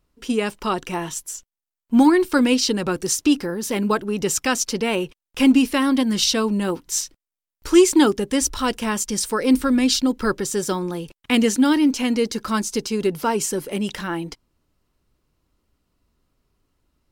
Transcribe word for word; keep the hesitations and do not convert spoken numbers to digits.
P F Podcasts. More information about the speakers and what we discussed today can be found in the show notes. Please note that this podcast is for informational purposes only and is not intended to constitute advice of any kind.